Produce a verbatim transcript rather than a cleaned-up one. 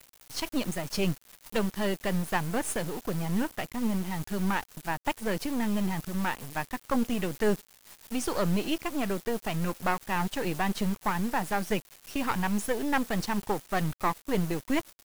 trách nhiệm giải trình, đồng thời cần giảm bớt sở hữu của nhà nước tại các ngân hàng thương mại và tách rời chức năng ngân hàng thương mại và các công ty đầu tư. Ví dụ ở Mỹ, các nhà đầu tư phải nộp báo cáo cho Ủy ban Chứng khoán và Giao dịch khi họ nắm giữ năm phần trăm cổ phần có quyền biểu quyết